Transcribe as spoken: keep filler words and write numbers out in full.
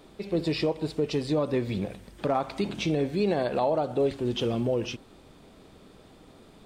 șaisprezece și optsprezece ziua de vineri. Practic, cine vine la ora douăsprezece la mall și